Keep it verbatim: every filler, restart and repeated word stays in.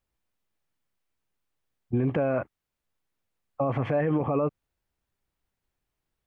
ان انت اه ففاهم وخلاص.